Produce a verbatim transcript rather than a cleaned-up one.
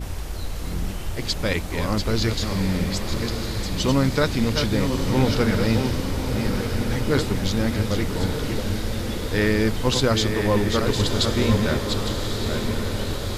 Ex-Packer, paesi ex-comunisti, sono entrati in Occidente volontariamente. E questo bisogna anche fare i conti. E forse ha sottovalutato questa spinta.